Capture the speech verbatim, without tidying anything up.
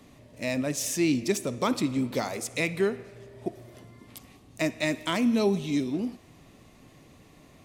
And let's see, just a bunch of you guys. Edgar, who, and, and I know you.